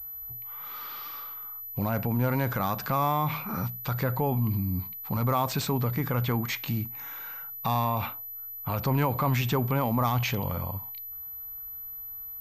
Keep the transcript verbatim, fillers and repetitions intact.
Ona je poměrně krátká, tak jako funebráci jsou taky kraťoučký. A, ale to mě okamžitě úplně omráčilo. Jo.